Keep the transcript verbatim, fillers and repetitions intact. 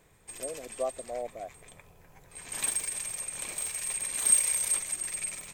Then I brought them all back.